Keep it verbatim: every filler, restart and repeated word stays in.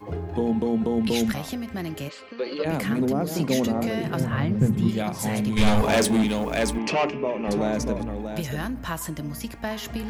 Boom, boom, boom, boom. Ich spreche mit meinen Gästen über yeah, bekannte Musikstücke aus allen Stilen und Zeiten. Wir hören passende Musikbeispiele